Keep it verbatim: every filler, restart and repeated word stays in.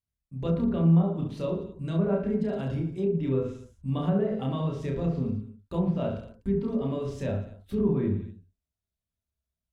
बथुकम्मा उत्सव नवरात्रीच्या आधी एक दिवस महालय अमावस्येपासून कंसात पितृ अमावस्या सुरू होईल.